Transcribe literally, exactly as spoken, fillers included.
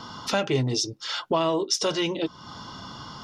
Fabianism while studying